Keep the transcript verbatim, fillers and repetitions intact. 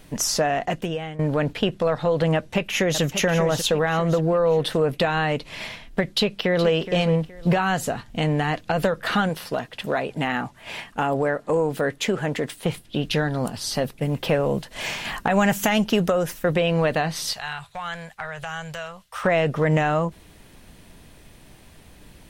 Uh, at the end, when people are holding up pictures of pictures journalists of around the world who have died, particularly, particularly in Gaza, in that other conflict right now, uh, where over two hundred fifty journalists have been killed. I want to thank you both for being with us, uh, Juan Arredondo, Craig Renaud.